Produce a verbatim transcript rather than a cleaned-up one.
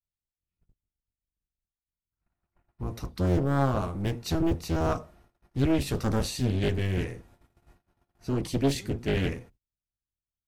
まあ、例えば、めちゃめちゃ由緒正しい家で、すごい厳しくて、